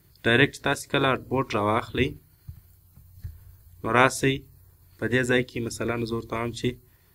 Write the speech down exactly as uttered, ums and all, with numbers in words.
ډایرکټ تاسې کله رپورټ راواخلئ نو راسئ په دې ځای کې مثلا زه ورته وایم چې